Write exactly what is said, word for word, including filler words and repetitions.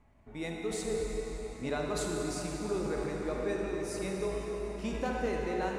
Viéndose, mirando a sus discípulos, reprendió a Pedro diciendo: quítate delante